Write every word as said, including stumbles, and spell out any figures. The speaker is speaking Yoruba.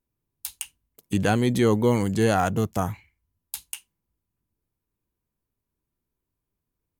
Ìdá méjì ọgọ́rùn-ún jẹ́ àádọ́ta.